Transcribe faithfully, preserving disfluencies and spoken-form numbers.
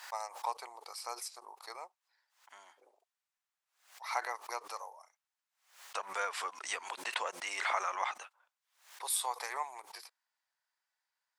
مع القاتل متسلسل وكده، وحاجة بجد روعة. طب مدته قد ايه الحلقة الواحدة؟ بص هو تقريبا مدته